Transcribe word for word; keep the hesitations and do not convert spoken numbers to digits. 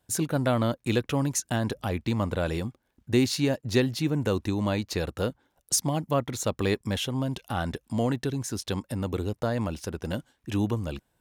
ൽ കണ്ടാണ് electronics and IT മന്ത്രാലയം ദേശീയ ജൽ ജീവൻ ദൗത്യവുമായി ചേർത്ത് smart water supply measurement and monitoring system എന്ന ബൃഹത്തായ മത്സരത്തിന് രൂപം നൽകി.